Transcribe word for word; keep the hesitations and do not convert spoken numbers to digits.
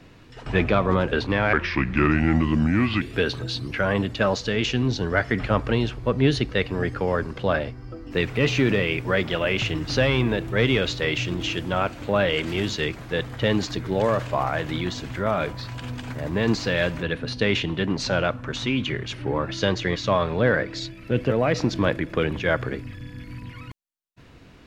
The government is now actually getting into the music business and trying to tell stations and record companies what music they can record and play. They've issued a regulation saying that radio stations should not play music that tends to glorify the use of drugs, and then said that if a station didn't set up procedures for censoring song lyrics, that their license might be put in jeopardy.